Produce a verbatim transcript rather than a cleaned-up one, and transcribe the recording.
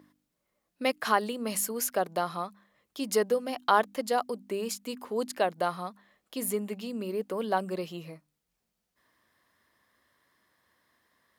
ਮੈਂ ਖਾਲੀ ਮਹਿਸੂਸ ਕਰਦਾ ਹਾਂ ਕੀ ਜਦੋਂ ਮੈਂ ਅਰਥ ਜਾਂ ਉਦੇਸ਼ ਦੀ ਖੋਜ ਕਰਦਾ ਹਾਂ ਕੀ ਜ਼ਿੰਦਗੀ ਮੇਰੇ ਤੋਂ ਲੰਘ ਰਹੀ ਹੈ।